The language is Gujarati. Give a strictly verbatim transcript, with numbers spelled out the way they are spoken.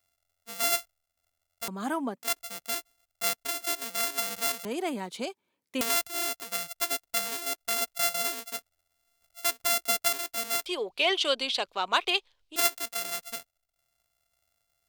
તમારો મત જઈ રહ્યા છે તે ઉકેલ શોધી શકવા માટે